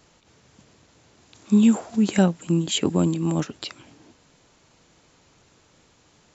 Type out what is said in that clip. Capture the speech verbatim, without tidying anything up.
нихуя вы ничего не можете